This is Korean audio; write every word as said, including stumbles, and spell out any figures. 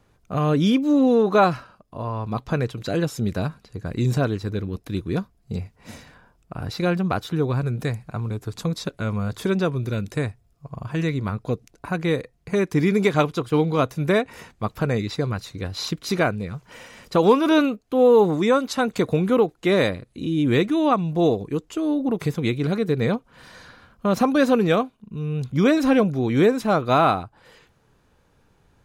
어, 이 부가 어, 막판에 좀 잘렸습니다. 제가 인사를 제대로 못 드리고요. 예. 아, 시간을 좀 맞추려고 하는데 아무래도 청취, 어, 출연자분들한테 어, 할 얘기 마음껏 하게 해드리는 게 가급적 좋은 것 같은데 막판에 이게 시간 맞추기가 쉽지가 않네요. 자, 오늘은 또 우연찮게 공교롭게 이 외교 안보 이쪽으로 계속 얘기를 하게 되네요. 어, 삼 부에서는요, 음, 유엔 사령부, 유엔사가